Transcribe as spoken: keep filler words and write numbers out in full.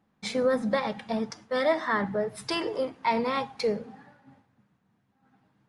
She was back at Pearl Harbor, still inactive.